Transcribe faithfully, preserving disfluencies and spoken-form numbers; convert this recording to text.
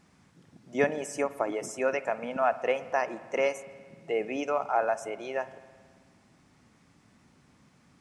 Dionisio falleció de camino a treinta y tres debido a las heridas